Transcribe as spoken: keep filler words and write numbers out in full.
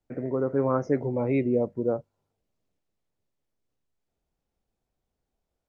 तुमको तो फिर वहां से घुमा ही दिया पूरा।